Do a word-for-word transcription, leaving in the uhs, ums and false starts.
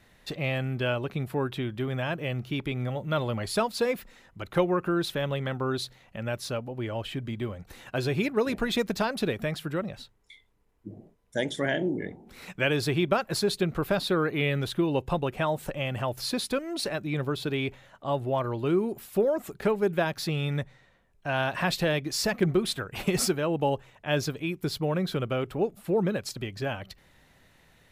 And uh, looking forward to doing that and keeping not only myself safe, but coworkers, family members, and that's uh, what we all should be doing. Uh, Zahid, really appreciate the time today. Thanks for joining us. Thanks for having me. That is Zahid Butt, Assistant Professor in the School of Public Health and Health Systems at the University of Waterloo. Fourth COVID vaccine, uh, hashtag second booster, is available as of eight this morning, so in about well, four minutes to be exact.